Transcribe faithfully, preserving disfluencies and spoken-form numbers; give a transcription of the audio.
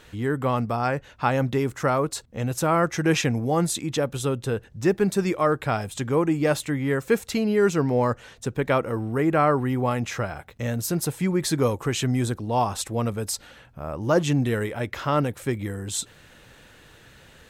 Year gone by. Hi, I'm Dave Trout, and it's our tradition once each episode to dip into the archives, to go to yesteryear, fifteen years or more, to pick out a Radar Rewind track. And since a few weeks ago, Christian music lost one of its uh, legendary, iconic figures,